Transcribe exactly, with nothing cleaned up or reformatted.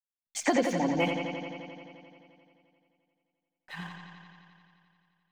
下ですもんね。